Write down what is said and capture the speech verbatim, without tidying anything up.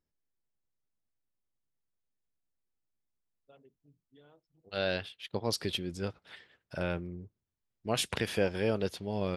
Ouais, je comprends ce que tu veux dire. Euh, Moi, je préférerais honnêtement.